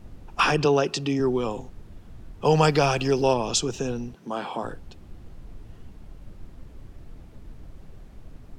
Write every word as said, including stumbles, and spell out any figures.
I delight to do your will. Oh my God, your law is within my heart.